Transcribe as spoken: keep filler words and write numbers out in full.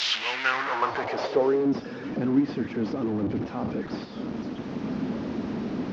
well-known Olympic historians and researchers on Olympic topics.